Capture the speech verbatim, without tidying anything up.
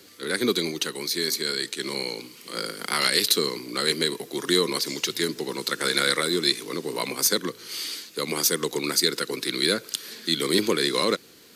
La verdad es que no tengo mucha conciencia de que no eh, haga esto. Una vez me ocurrió, no hace mucho tiempo, con otra cadena de radio, le dije, bueno, pues vamos a hacerlo. Y vamos a hacerlo con una cierta continuidad. Y lo mismo le digo ahora.